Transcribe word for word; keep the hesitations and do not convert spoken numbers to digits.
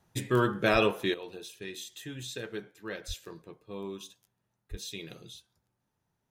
Gettysburg Battlefield has faced two separate threats from proposed casinos.